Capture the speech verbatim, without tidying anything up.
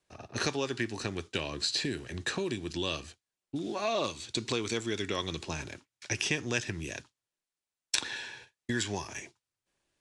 Uh, a couple other people come with dogs too, and Cody would love, love to play with every other dog on the planet. I can't let him yet. Here's why.